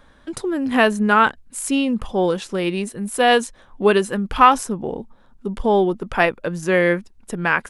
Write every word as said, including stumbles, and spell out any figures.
The gentleman has not seen Polish ladies and says what is impossible, the Pole with the pipe observed to Max.